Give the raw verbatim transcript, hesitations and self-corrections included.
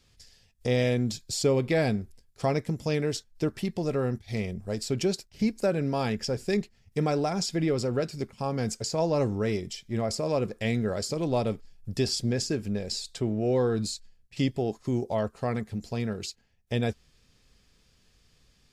And so again, chronic complainers, they're people that are in pain, right? So just keep that in mind, because I think in my last video, as I read through the comments, I saw a lot of rage. You know, I saw a lot of anger. I saw a lot of dismissiveness towards people who are chronic complainers. And I